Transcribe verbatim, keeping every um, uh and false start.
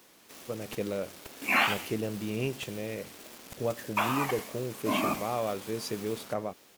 naquela, naquele ambiente, né? Com a comida, com o festival, às vezes você vê os cavalos